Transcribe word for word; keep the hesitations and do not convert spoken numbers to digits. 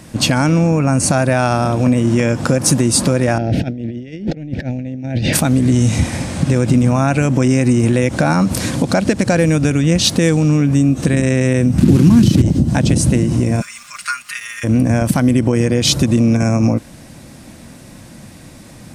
Ce anul, lansarea unei cărți de istoria familiei, cronica unei mari familii de odinioară, boierii Leca, o carte pe care ne-o dăruiește unul dintre urmașii acestei importante familii boierești din Moldova.